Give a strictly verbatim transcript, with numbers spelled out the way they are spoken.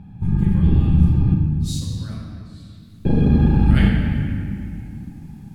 give our love somewhere else. Right?